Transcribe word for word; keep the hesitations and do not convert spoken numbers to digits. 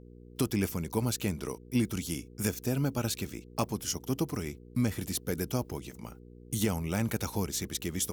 Το τηλεφωνικό μας κέντρο λειτουργεί Δευτέρα με Παρασκευή από τις οκτώ το πρωί μέχρι τις πέντε το απόγευμα. Για online καταχώρηση επισκευής στο